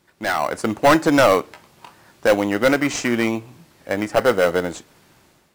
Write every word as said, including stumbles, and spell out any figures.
Now, it's important to note that when you're going to be shooting any type of evidence,